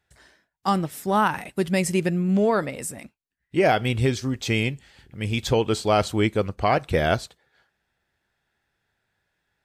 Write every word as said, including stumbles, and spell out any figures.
on the fly, which makes it even more amazing. Yeah, I mean, his routine, I mean, he told us last week on the podcast,